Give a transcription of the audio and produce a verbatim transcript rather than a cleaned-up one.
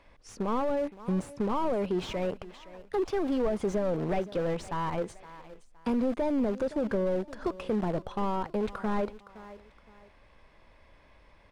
Smaller and smaller he shrank, until he was his own regular size. And then the little girl took him by the paw and cried,